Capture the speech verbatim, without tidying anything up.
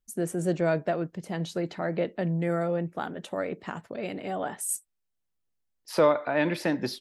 So this is a drug that would potentially target a neuroinflammatory pathway in A L S. So I understand this